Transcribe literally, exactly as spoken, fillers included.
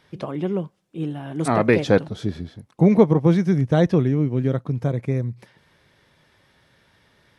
di toglierlo il, lo stacchetto. Ah beh, certo, sì, sì, sì. Comunque a proposito di title io vi voglio raccontare che